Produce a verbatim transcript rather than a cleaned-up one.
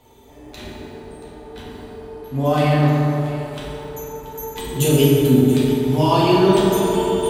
Muoiono gioventù, muoiono